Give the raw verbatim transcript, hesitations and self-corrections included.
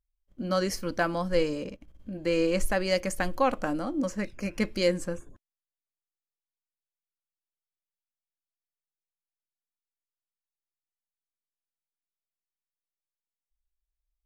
no disfrutamos de, de esta vida que es tan corta, ¿no? No sé, ¿qué, qué piensas?